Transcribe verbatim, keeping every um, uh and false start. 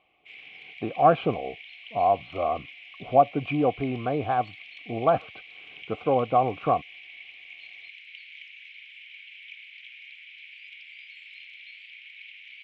the arsenal of um, what the G O P may have left to throw at Donald Trump.